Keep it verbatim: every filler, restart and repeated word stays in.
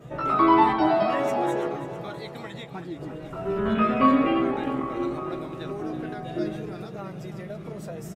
ਇੱਕ ਮਿੰਟ ਜੀ ਹਾਂਜੀ ਆਪਣਾ ਕੰਮ ਚੱਲ ਰਿਹਾ ਜਿਹੜਾ ਪ੍ਰੋਸੈਸ